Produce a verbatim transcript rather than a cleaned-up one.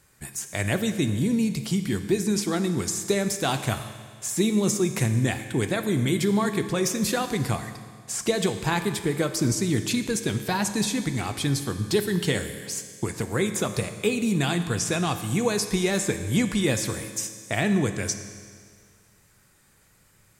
and everything you need to keep your business running with Stamps dot com. Seamlessly connect with every major marketplace and shopping cart. Schedule package pickups and see your cheapest and fastest shipping options from different carriers, with rates up to eighty-nine percent off U S P S and U P S rates. And with this